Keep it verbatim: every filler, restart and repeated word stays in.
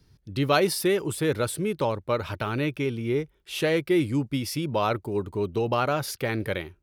Device سے اسے رسمی طور پر ہٹانے کے لیے شے کے یو پی سی بار کوڈ کو دوبارہ اسکین کریں۔